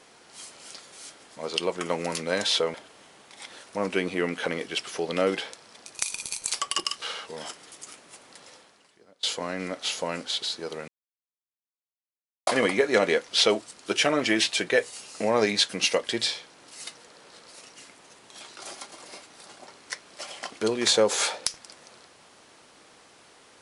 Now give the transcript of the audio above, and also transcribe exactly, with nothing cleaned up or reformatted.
Well, there's a lovely long one there, so what I'm doing here, I'm cutting it just before the node. Well, yeah, that's fine, that's fine, it's just the other end. Anyway, you get the idea. So the challenge is to get one of these constructed. Build yourself